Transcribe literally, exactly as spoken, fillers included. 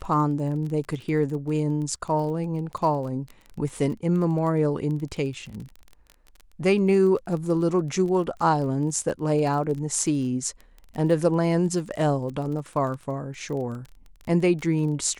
upon them, they could hear the winds calling and calling with an immemorial invitation. They knew of the little jeweled islands that lay out in the seas, and of the lands of eld on the far, far shore, and they dreamed